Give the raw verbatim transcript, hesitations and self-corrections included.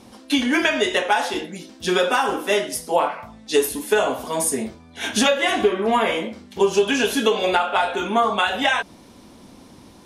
qui lui-même n'était pas chez lui. Je ne vais pas refaire l'histoire. J'ai souffert en France. Hein. Je viens de loin. Hein. Aujourd'hui, je suis dans mon appartement. Ma vie a...